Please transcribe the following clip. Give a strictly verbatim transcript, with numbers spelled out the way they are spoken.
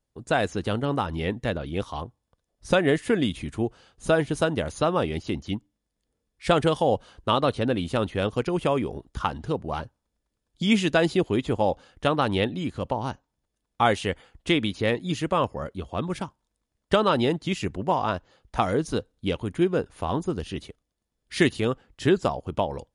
再次将张大年带到银行，三人顺利取出三十三点三万元现金。上车后拿到钱的李向全和周小勇忐忑不安，一是担心回去后张大年立刻报案，二是这笔钱一时半会儿也还不上。张大年即使不报案，他儿子也会追问房子的事情，事情迟早会暴露。